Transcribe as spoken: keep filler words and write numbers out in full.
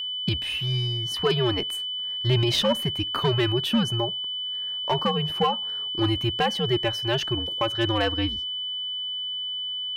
Et puis, soyons honnêtes, les méchants c'était quand même autre chose, non ? Encore une fois, on n'était pas sur des personnages que l'on croiserait dans la vraie vie.